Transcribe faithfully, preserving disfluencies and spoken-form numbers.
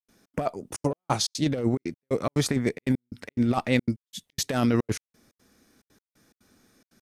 But for us, you know, we, obviously in in in just down the road